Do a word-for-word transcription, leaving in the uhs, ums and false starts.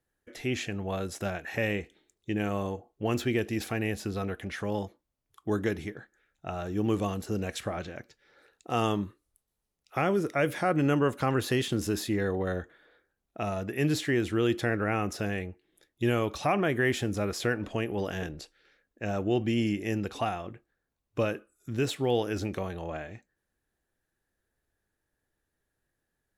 expectation was that, hey, you know, once we get these finances under control, we're good here. Uh, you'll move on to the next project. Um, I was, I've had a number of conversations this year where uh, the industry has really turned around saying, you know, cloud migrations at a certain point will end. Uh, we'll be in the cloud, but this role isn't going away.